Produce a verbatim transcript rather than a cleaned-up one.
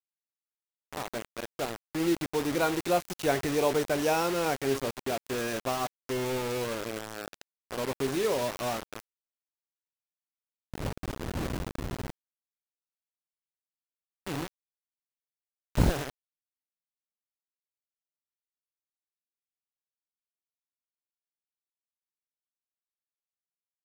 Quindi tipo di grandi classici anche di roba italiana, che ne so, ti piace Vasco, eh, roba così o ah,